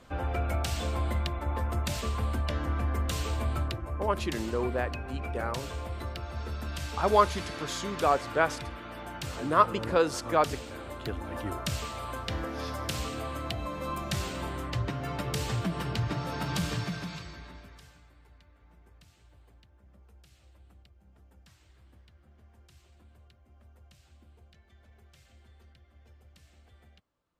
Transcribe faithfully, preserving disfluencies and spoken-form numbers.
I want you to know that deep down. I want you to pursue God's best, not because God's a kid like you.